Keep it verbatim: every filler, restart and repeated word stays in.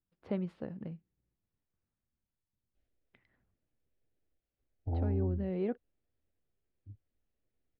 재밌어요. 네. 저희 어, 오늘 이렇게